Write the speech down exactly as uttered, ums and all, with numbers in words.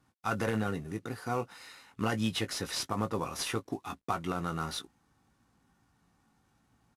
Adrenalin vyprchal, mladíček se vzpamatoval z šoku a padla na nás.